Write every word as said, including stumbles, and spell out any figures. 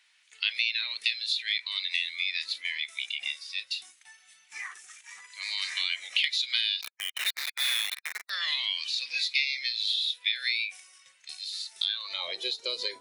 I mean, I will demonstrate on an enemy that's very weak against it. Come on, bud. We'll kick some ass. So this game is very... Is, I don't know. It just does a